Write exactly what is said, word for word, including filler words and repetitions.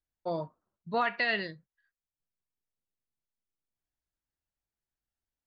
Bottle.